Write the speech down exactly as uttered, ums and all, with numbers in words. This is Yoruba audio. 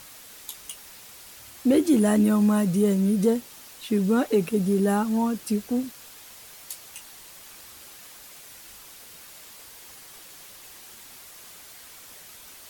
méjìlá ni ọmọ adìẹ mi jẹ́ ṣùgbọ́n èkejìlá wọn ti kú